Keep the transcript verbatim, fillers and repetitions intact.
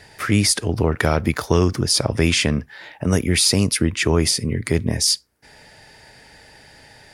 Priest, O Lord God, be clothed with salvation, and let your saints rejoice in your goodness.